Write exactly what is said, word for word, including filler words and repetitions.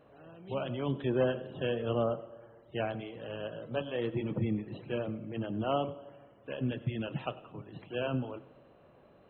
وأن ينقذ سائر يعني من لا يدين بدين الإسلام من النار، لأن دين الحق هو الإسلام.